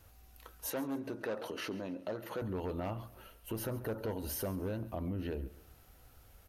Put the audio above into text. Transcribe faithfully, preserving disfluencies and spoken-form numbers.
cent vingt-quatre chemin Alfred Le Renard, soixante-quatorze, cent vingt à Megève